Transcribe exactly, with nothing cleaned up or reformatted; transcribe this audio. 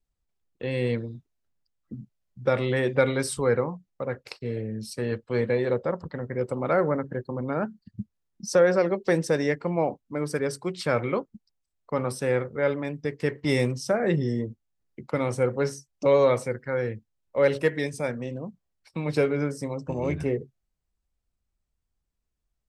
eh, darle, darle suero para que se pudiera hidratar porque no quería tomar agua, no quería comer nada. ¿Sabes algo? Pensaría como, me gustaría escucharlo, conocer realmente qué piensa y, y conocer pues todo acerca de, o él qué piensa de mí, ¿no? Muchas veces decimos como, uy, que